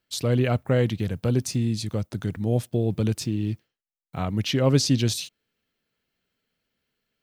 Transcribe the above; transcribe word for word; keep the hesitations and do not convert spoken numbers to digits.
slowly upgrade. You get abilities. You've got the good Morph Ball ability, um, which you obviously just